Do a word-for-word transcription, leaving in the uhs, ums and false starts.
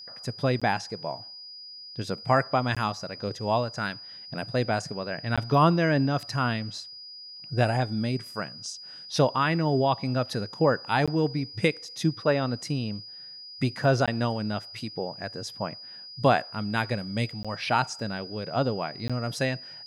to play basketball. There's a park by my house that I go to all the time, and I play basketball there. And I've gone there enough times that I have made friends. So I know walking up to the court, I will be picked to play on a team because I know enough people at this point. But I'm not going to make more shots than I would otherwise. You know what I'm saying?